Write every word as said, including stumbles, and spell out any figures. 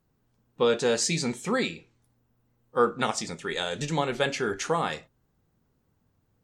But uh, Season three, or not Season three, uh, Digimon Adventure Tri,